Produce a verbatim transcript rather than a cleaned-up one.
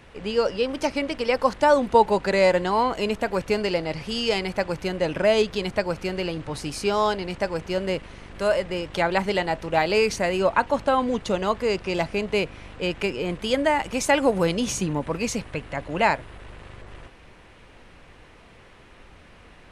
Digo, y hay mucha gente que le ha costado un poco creer, ¿no? En esta cuestión de la energía, en esta cuestión del reiki, en esta cuestión de la imposición, en esta cuestión de, de que hablas de la naturaleza. Digo, ha costado mucho, ¿no? Que, que la gente eh, que entienda que es algo buenísimo, porque es espectacular.